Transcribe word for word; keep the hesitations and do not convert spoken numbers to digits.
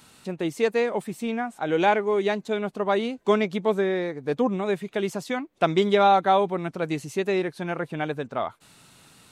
ochenta y siete oficinas a lo largo y ancho de nuestro país con equipos de, de turno de fiscalización, también llevado a cabo por nuestras diecisiete direcciones regionales del trabajo.